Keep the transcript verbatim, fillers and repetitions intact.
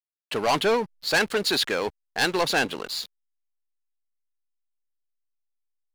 Toronto, San Francisco, and Los Angeles.